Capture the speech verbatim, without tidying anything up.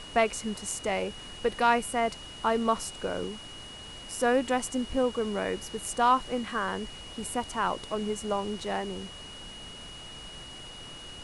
begs him to stay, but Guy said, "I must go." So, dressed in pilgrim robes, with staff in hand, he set out on his long journey.